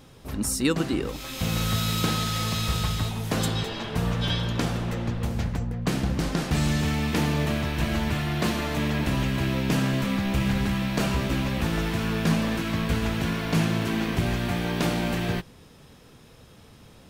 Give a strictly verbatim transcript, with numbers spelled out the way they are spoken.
and seal the deal.